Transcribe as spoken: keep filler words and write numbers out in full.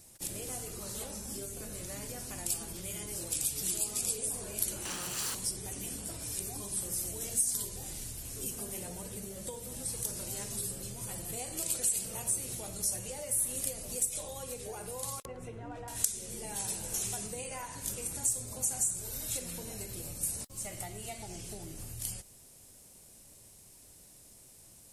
Bandera de Ecuador y otra medalla para la bandera de Guayaquil. Con su talento, con su esfuerzo y con el amor que todos los ecuatorianos tuvimos al verlo presentarse, y cuando salía a decir aquí estoy, Ecuador, enseñaba la, la bandera. Estas son cosas que nos ponen de pie. Cercanía con el público.